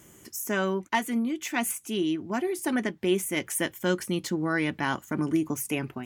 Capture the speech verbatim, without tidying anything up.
So as a new trustee, what are some of the basics that folks need to worry about from a legal standpoint?